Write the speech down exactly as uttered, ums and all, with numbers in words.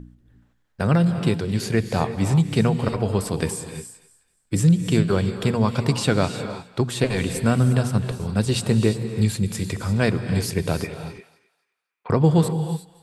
ながら日経とニュースレター with 日経のコラボ放送です。with 日経では日経の若手記者が読者やリスナーの皆さんと同じ視点でニュースについて考えるニュースレターでコラボ放送